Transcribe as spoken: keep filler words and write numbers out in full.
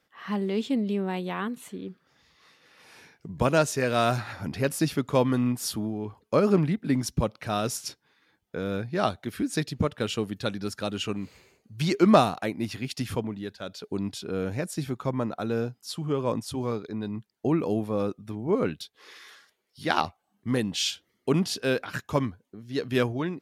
Hallöchen, lieber Janzi. Buonasera und herzlich willkommen zu eurem Lieblingspodcast. Äh, ja, Gefühlsecht die Podcast-Show, wie Tali das gerade schon wie immer eigentlich richtig formuliert hat. Und äh, herzlich willkommen an alle Zuhörer und Zuhörerinnen all over the world. Ja, Mensch. Und, äh, ach komm, wir, wir holen